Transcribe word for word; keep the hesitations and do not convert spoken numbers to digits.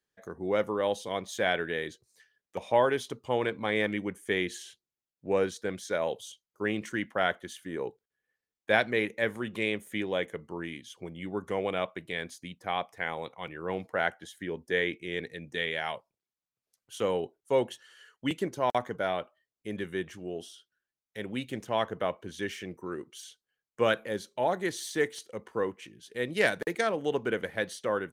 or whoever else on Saturdays, the hardest opponent Miami would face was themselves, Green Tree Practice Field. That made every game feel like a breeze when you were going up against the top talent on your own practice field day in and day out. So, folks, we can talk about individuals and we can talk about position groups. But as August sixth approaches, and yeah, they got a little bit of a head start of